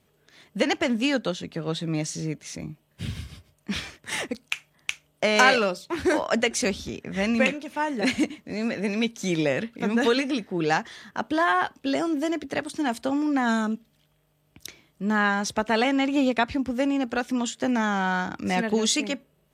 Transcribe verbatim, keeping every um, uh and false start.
Δεν επενδύω τόσο κι εγώ σε μια συζήτηση. ε, Άλλος. Ο, εντάξει, όχι. Δεν είμαι, κεφάλια. δεν, είμαι, δεν είμαι killer. Είμαι πολύ γλυκούλα. Απλά πλέον δεν επιτρέπω στον εαυτό μου να, να σπαταλάει ενέργεια για κάποιον που δεν είναι πρόθυμος ούτε να με ακούσει και